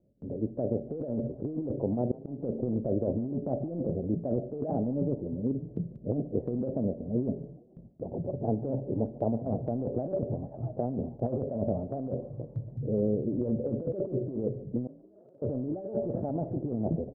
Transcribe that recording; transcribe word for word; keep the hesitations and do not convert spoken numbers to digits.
de listas de espera inaccesibles, con más de ciento ochenta y dos mil pacientes en listas de espera a menos de cien mil, ¿eh? Eso en dos años y medio. Luego, por tanto, hemos, estamos avanzando, claro que estamos avanzando, claro que estamos avanzando. Eh, y el, el P P que pide, los milagros que jamás supieron hacer.